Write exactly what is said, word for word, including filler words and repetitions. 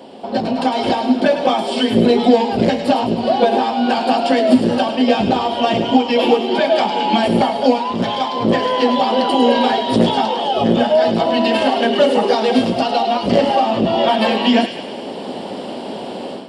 I am pepper strictly go better. But I'm not a trendsetter, me a laugh like Woody Woodpecker. My backbone pecker, destined one to my checker. The kind of rhythm from the pressure, cause they better than a pepper. And they be